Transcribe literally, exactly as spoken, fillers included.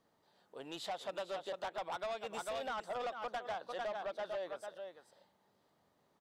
ওই নিশা সওদাগরকে টাকা ভাগাভাগি দিছে না আঠারো লক্ষ টাকা, সেটা প্রকাশ হয়ে গেছে।